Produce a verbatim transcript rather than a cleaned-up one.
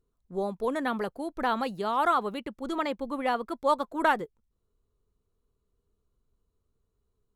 உன் பொண்ணு நம்மள கூப்பிடாம யாரும் அவ வீட்டு புதுமனை புகுவிழாவுக்கு போகக் கூடாது.